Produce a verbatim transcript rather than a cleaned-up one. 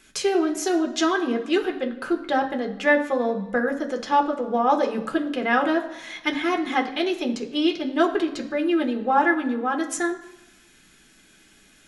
Too, and so would Johnny if you had been cooped up in a dreadful old berth at the top of the wall that you couldn't get out of, and hadn't had anything to eat, and nobody to bring you any water when you wanted some.